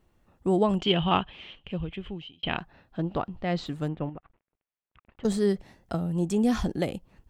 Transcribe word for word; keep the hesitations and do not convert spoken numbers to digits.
如果忘记的话，可以回去复习一下，很短，大概十分钟吧。就是呃，你今天很累，